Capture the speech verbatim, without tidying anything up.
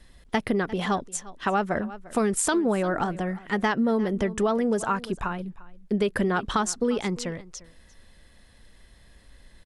That could not be helped, however, for in some way or other, at that moment their dwelling was occupied, and they could not possibly enter it.